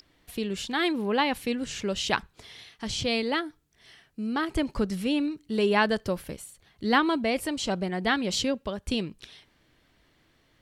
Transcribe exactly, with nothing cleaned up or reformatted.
אפילו שניים ואולי אפילו שלושה. השאלה, מה אתם כותבים ליד הטופס? למה בעצם שהבן אדם ישאיר פרטים?